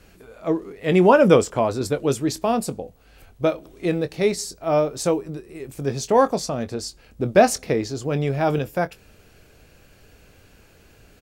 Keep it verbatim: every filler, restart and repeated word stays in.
uh, any one of those causes that was responsible. But in the case, uh, so for the historical scientists, the best case is when you have an effect